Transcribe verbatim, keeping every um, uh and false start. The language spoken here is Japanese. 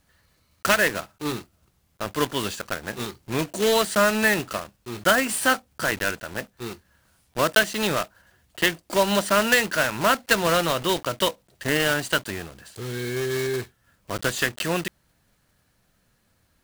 彼が、うん、あプロポーズした彼ね、うん、向こうさんねんかん、うん、大殺界であるため、うん、私には結婚もさんねんかん待ってもらうのはどうかと提案したというのです。へー。私は基本的